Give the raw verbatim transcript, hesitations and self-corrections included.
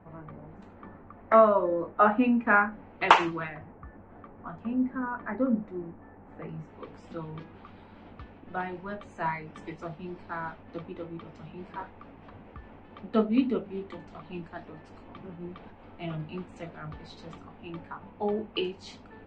Oh, Ohinka everywhere. Ohinka, I don't do Facebook, so my website is Ohinka, w w w dot ohinka w w w dot ohinka dot com, mm-hmm. and on Instagram it's just Ohinka, O H